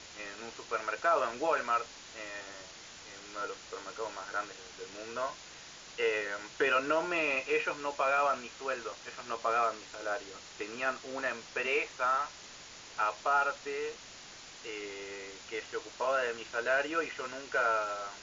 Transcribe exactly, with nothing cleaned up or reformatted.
en un supermercado, en Walmart, eh, en uno de los supermercados más grandes del mundo, eh, pero no me, ellos no pagaban mi sueldo, ellos no pagaban mi salario, tenían una empresa aparte eh, que se ocupaba de mi salario y yo nunca